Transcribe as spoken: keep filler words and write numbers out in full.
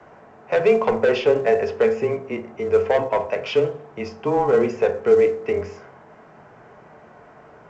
Having compassion and expressing it in the form of action is two very separate things.